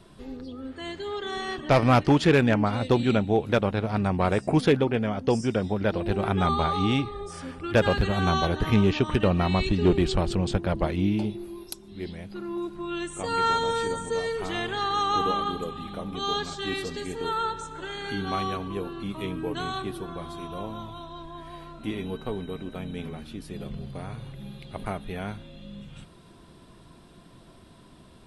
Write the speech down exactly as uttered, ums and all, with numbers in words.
တာနာတူချေတဲ့နေရာမှာအသုံးပြုနိုင်ဖို့လက်တော်ထဲတော့အနံပါတယ်ခရုစိတ်လုပ်တဲ့နေရာမှာအသုံးပြုနိုင်ဖို့လက်တော်ထဲတော့အနံပါ၏လက်တော်ထဲတော့အနံပါတယ်သခင်ယေရှုခရစ်တော်နာမဖြင့်ယုံကြည်စွာဆုံးဆက်ကပ်ပါ၏အာမင်ကောင်းကင်ဘုံမှာရှိတော်မူသောအခါကိုတော်အလိုတော်ဒီကောင်းကင်ဘုံမှာပြည့်စုံကြတော်ဒီမိုင်းရောင်မြုပ်ဤအိမ်ပေါ်တွင်ပြည့်စုံပါစေတော်ဒီအိမ်ကိုထွက်ဝင်တော်သူတိုင်းမင်္ဂလာရှိစေတော်မူပါအဖဖျား